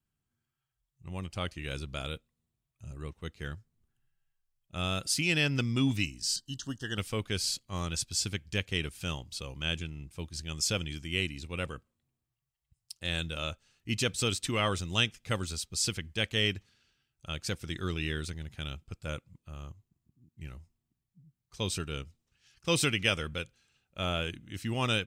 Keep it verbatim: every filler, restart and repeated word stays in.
I want to talk to you guys about it uh, real quick here. Uh, C N N The Movies. Each week they're going to focus on a specific decade of film. So imagine focusing on the seventies or the eighties, whatever. And uh, each episode is two hours in length, covers a specific decade, uh, except for the early years. I'm going to kind of put that, uh, you know, closer to closer together. But uh, if you want to